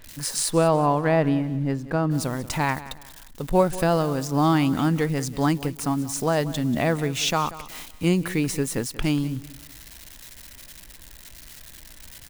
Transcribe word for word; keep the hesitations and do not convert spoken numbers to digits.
swell already and his gums are attacked. The poor fellow is lying under his blankets on the sledge, and every shock increases his pain.